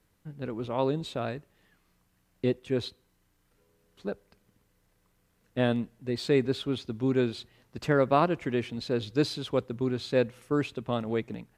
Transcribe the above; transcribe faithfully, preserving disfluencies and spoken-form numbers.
that it was all inside, it just flipped. And they say this was the Buddha's, the Theravada tradition says this is what the Buddha said first upon awakening.